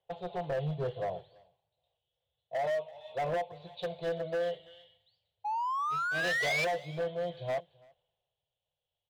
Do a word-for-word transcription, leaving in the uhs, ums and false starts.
से तो मैं ही देख रहा हूँ। और गढ़वा प्रशिक्षण केंद्र में इस पूरे गढ़वा जिले में जहाँ